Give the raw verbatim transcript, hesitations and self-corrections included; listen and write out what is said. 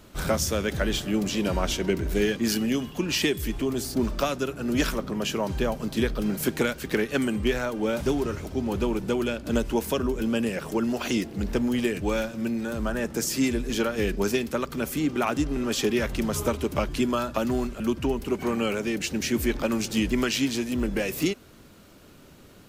خاصة هذاك علاش اليوم جينا مع الشباب هذايا. لازم اليوم كل شاب في تونس يكون قادر انه يخلق المشروع نتاعو انطلاقا من فكرة فكرة يأمن بها، ودور الحكومة ودور الدولة أن توفر له المناخ والمحيط من تمويلات ومن معناها تسهيل الإجراءات، وهذا انطلقنا فيه بالعديد من المشاريع كما ستارت اب، كما قانون لوتو انتربرونور هذا باش نمشيو فيه قانون جديد، كما جيل جديد من الباعثين.